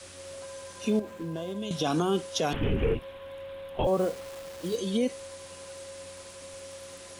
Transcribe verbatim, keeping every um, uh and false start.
क्यों नए में जाना चाहिए। और ये, ये